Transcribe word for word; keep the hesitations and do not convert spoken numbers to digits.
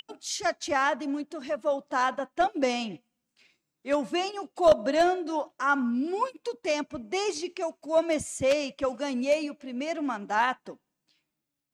muito chateada e muito revoltada também. Eu venho cobrando há muito tempo, desde que eu comecei, que eu ganhei o primeiro mandato,